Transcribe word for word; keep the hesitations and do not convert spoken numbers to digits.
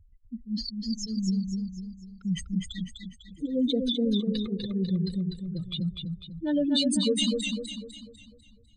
Należy się zgłosić.